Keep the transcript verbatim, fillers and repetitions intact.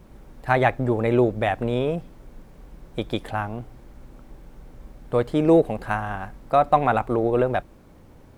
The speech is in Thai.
ถ้าอยากอยู่ในลูปแบบนี้อีกกี่ครั้งโดยที่ลูกของทาก็ต้องมารับรู้เรื่องแบบ